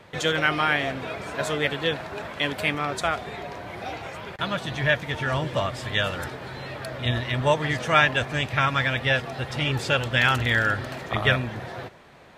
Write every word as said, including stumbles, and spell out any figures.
Joke in our mind, and that's what we had to do, and we came out on top. How much did you have to get your own thoughts together? And, and what were you trying to think, how am I going to get the team settled down here and get them